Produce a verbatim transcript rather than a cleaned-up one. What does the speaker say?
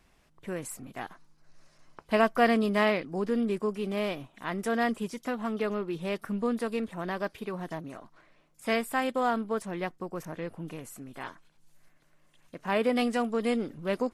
표했습니다. 백악관은 이날 모든 미국인의 안전한 디지털 환경을 위해 근본적인 변화가 필요하다며 새 사이버 안보 전략 보고서를 공개했습니다. 바이든 행정부는 외국